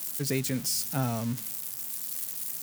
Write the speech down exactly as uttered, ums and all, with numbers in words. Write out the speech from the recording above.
those agents. Um,